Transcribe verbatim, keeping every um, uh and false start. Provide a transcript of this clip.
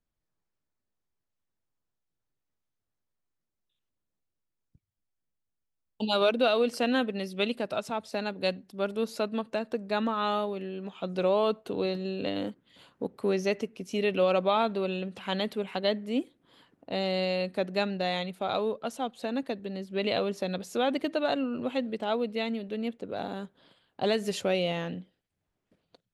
انا برضو اول سنة بالنسبة لي كانت اصعب سنة بجد، برضو الصدمة بتاعت الجامعة والمحاضرات وال... والكويزات الكتير اللي ورا بعض والامتحانات والحاجات دي. آه كانت جامدة يعني، فأو أصعب سنة كانت بالنسبة لي أول سنة، بس بعد كده بقى الواحد بيتعود يعني، والدنيا بتبقى ألذ شوية يعني.